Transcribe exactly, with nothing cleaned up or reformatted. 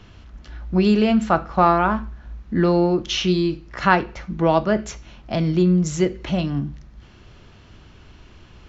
William Farquhar Loh Choo Kiat Robert and Lim Tze Peng